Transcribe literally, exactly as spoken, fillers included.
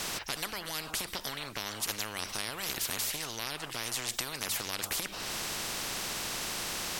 Uh, number one, people owning bonds in their Roth I R As. I see a lot of advisors doing this for a lot of people.